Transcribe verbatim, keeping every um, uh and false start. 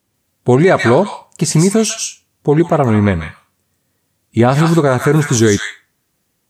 Πολύ απλό και συνήθως πολύ παρανοημένο. Οι άνθρωποι που το καταφέρουν στη ζωή